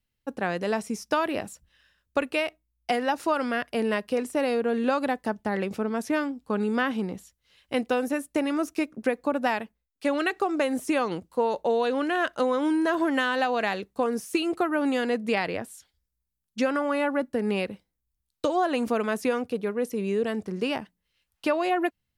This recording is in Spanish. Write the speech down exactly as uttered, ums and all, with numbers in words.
a través de las historias, porque es la forma en la que el cerebro logra captar la información con imágenes. Entonces, tenemos que recordar que una convención co- o, en una, o en una jornada laboral con cinco reuniones diarias, yo no voy a retener toda la información que yo recibí durante el día. ¿Qué voy a recordar?